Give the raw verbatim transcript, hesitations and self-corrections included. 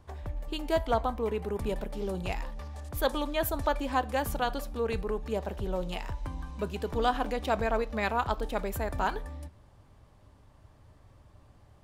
hingga delapan puluh ribu rupiah per kilonya. Sebelumnya sempat di harga seratus sepuluh ribu rupiah per kilonya. Begitu pula harga cabai rawit merah atau cabai setan